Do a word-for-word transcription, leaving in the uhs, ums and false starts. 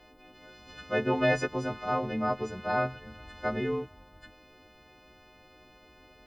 Vai ver o Messi aposentar, o Neymar aposentar, ficar meio...